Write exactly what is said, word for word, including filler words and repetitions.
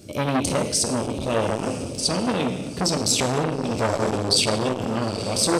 A X multiplayer. So I'm going to, because I'm Australian, I'm going to go over to Australia and I Russell.